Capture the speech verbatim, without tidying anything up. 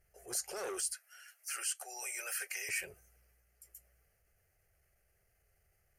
was closed through school unification.